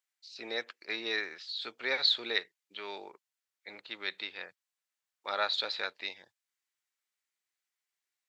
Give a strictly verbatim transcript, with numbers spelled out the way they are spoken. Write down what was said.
सिनेत ये सुप्रिया सुले जो इनकी बेटी है, महाराष्ट्र से आती हैं।